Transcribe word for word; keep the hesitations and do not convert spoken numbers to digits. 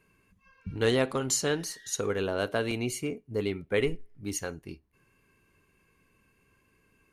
No hi ha consens sobre la data d'inici de l'Imperi Bizantí.